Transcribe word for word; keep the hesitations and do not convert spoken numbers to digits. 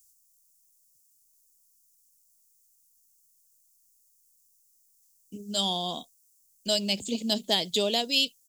No, no, en Netflix no está. Yo la vi,